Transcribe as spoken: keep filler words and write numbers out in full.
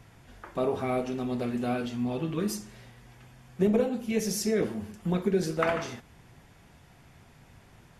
para o rádio na modalidade modo dois. Lembrando que esse servo, uma curiosidade